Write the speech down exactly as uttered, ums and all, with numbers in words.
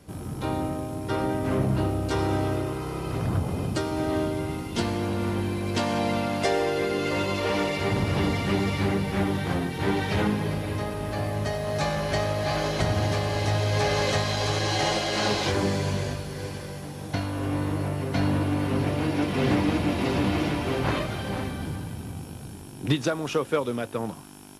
Dites à mon chauffeur de m'attendre.